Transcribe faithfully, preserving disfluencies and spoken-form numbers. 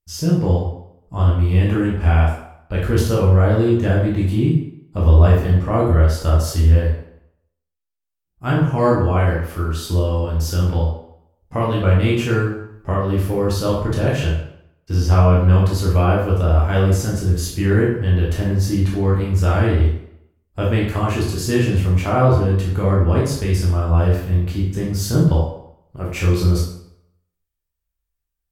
Symbol on a Meandering Path by Krista O'Reilly Dabby-DeGee of a life in progress dot c a. I'm hardwired for slow and simple, partly by nature, partly for self-protection. This is how I've known to survive with a highly sensitive spirit and a tendency toward anxiety. I've made conscious decisions from childhood to guard white space in my life and keep things simple. I've chosen a